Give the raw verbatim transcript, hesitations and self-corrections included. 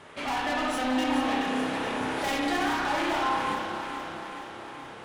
त्यांच्या आईला